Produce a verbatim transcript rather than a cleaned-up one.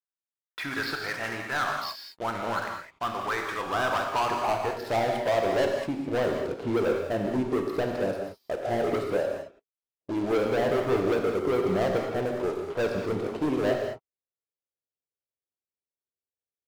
To dissipate any doubts, one morning, on the way to the lab I bought a pocket-sized bottle of cheap white tequila and we did some tests, like Patty said. We were not over whether the great amount of chemicals present in tequila